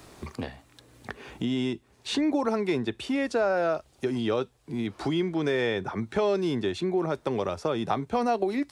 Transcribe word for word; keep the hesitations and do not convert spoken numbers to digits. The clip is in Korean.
네. 이 신고를 한 게 이제 피해자 이, 여, 이 부인분의 남편이 이제 신고를 했던 거라서 이 남편하고 일,